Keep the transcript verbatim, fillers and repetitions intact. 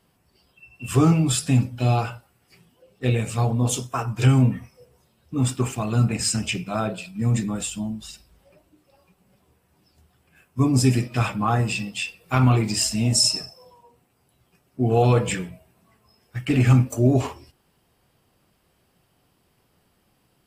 Vamos tentar elevar o nosso padrão. Não estou falando em santidade, de onde nós somos. Vamos evitar mais, gente, a maledicência, o ódio, aquele rancor.